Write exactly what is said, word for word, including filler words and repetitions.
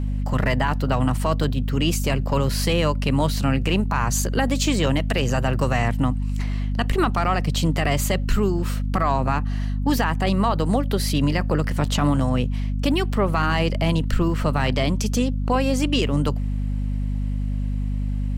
Corredato da una foto di turisti al Colosseo che mostrano il Green Pass, la decisione è presa dal governo. La prima parola che ci interessa è proof, prova, usata in modo molto simile a quello che facciamo noi. Can you provide any proof of identity? Puoi esibire un documento